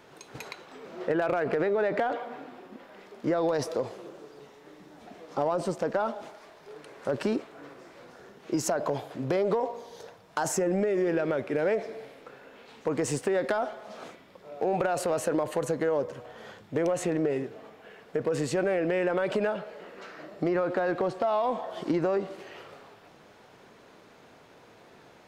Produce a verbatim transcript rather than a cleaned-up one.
El arranque, vengo de acá y hago esto. Avanzo hasta acá, aquí, y saco. Vengo hacia el medio de la máquina, ¿ven? Porque si estoy acá, un brazo va a ser más fuerte que otro. Vengo hacia el medio. Me posiciono en el medio de la máquina, miro acá al costado y doy